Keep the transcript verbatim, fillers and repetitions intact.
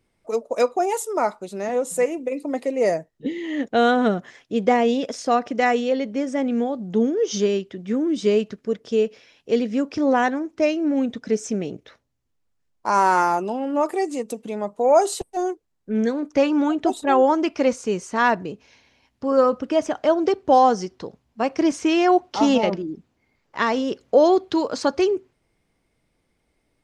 Eu, eu conheço o Marcos, né? Eu sei bem como é que ele é. Aham. E daí, só que daí ele desanimou de um jeito, de um jeito, porque ele viu que lá não tem muito crescimento. Ah, não, não acredito, prima. Poxa, Não tem muito poxa. para onde crescer, sabe? Por- Porque assim, ó, é um depósito. Vai crescer o quê Aham. ali? Aí, ou tu só tem